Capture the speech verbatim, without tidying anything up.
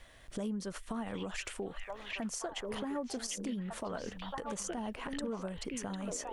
Flames of fire rushed forth, and such clouds of steam followed that the stag had to avert its eyes.